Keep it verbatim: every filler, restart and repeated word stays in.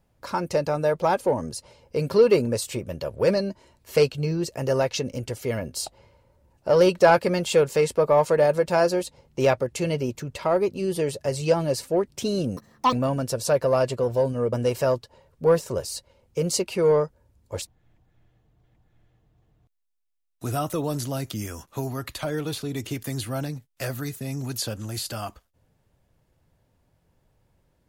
content on their platforms, including mistreatment of women, fake news, and election interference. A leaked document showed Facebook offered advertisers the opportunity to target users as young as fourteen in moments of psychological vulnerability when they felt worthless, insecure, or... Without the ones like you, who work tirelessly to keep things running, everything would suddenly stop.